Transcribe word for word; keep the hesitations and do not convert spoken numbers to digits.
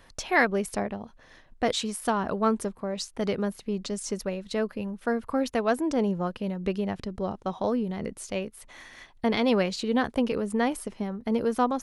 terribly startled. But she saw at once, of course, that it must be just his way of joking, for of course there wasn't any volcano big enough to blow up the whole United States. And anyway, she did not think it was nice of him, and it was almost